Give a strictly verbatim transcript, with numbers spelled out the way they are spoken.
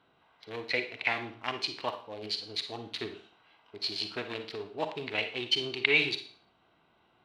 rotate the cam anti-clockwise at this one two, which is equivalent to a whopping about eighteen degrees.